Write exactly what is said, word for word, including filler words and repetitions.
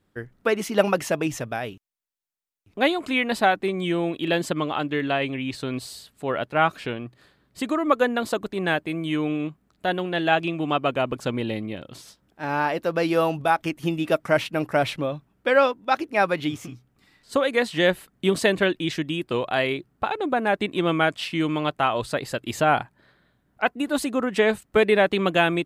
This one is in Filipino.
pwede silang magsabay-sabay. Ngayong clear na sa atin yung ilan sa mga underlying reasons for attraction, siguro magandang sagutin natin yung tanong na laging bumabagabag sa millennials. Ah, ito ba yung bakit hindi ka crush ng crush mo? Pero bakit nga ba, J C? So I guess, Jeff, yung central issue dito ay paano ba natin imamatch yung mga tao sa isa't isa? At dito siguro, Jeff, pwede nating magamit